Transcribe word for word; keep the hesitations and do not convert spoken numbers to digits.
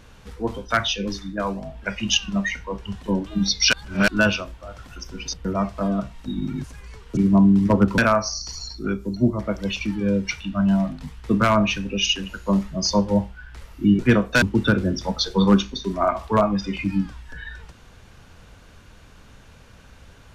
było to tak się rozwijało graficznie na przykład, no to był sprzęt leżał, tak, przez te wszystkie lata i, i mam nowy teraz po dwóch latach właściwie oczekiwania dobrałem się wreszcie, że tak powiem, finansowo i dopiero ten komputer, więc mogę sobie pozwolić po prostu na hulanie w tej chwili.